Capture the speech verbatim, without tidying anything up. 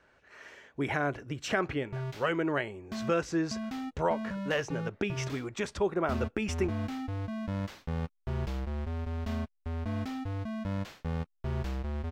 We had the champion, Roman Reigns, versus Brock Lesnar, the beast we were just talking about, the beasting...